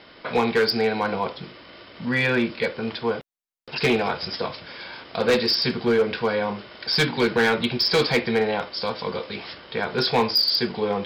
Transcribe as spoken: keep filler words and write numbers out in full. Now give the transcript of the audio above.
one goes in the end of my knot, really get them to a skinny knots and stuff. Uh, they're just super glued onto a um, super glued round. You can still take them in and out and stuff. I've got the out. This one's super glued onto